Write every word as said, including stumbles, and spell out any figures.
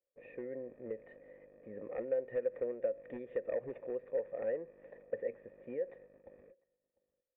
schön mit diesem anderen Telefon, da gehe ich jetzt auch nicht groß drauf ein. Es existiert.